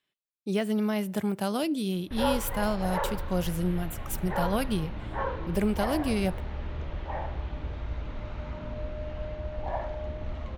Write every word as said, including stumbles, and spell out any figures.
Я занимаюсь дерматологией и стала чуть позже заниматься косметологией. В дерматологию я